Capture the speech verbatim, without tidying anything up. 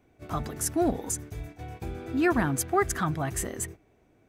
public schools, year-round sports complexes,